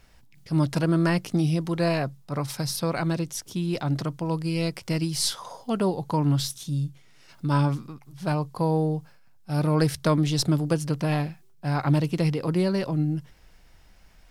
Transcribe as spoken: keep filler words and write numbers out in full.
Kmotrem mé knihy bude profesor americký antropologie, který shodou okolností má velkou roli v tom, že jsme vůbec do té Ameriky tehdy odjeli. On